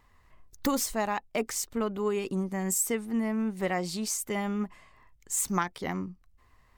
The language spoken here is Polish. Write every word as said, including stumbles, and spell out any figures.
Tu sfera eksploduje intensywnym, wyrazistym smakiem.